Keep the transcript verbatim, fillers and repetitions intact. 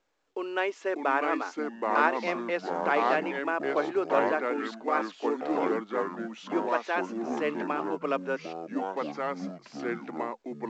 उन्नाइस सय बाह्र मा आरएमएस टाइटानिकमा पहिलो दर्जाको स्क्वाश कोर्ट थियो। यो पचास सेन्टमा उपलब्ध थियो।